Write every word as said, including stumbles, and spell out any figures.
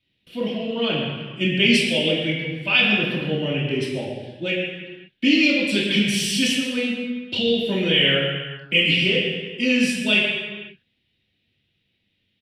foot home run in baseball, like the five hundred foot home run in baseball. Like, being able to consistently pull from there and hit is like,